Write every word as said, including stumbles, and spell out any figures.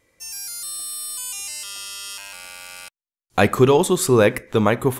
I could also select the microphone